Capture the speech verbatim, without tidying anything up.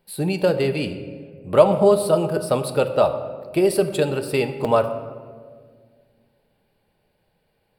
సునీతాదేవి బ్రహ్మోస్ సంఘ్ సంస్కర్త కేశబ్ చంద్ర సేన్ కుమార్తె.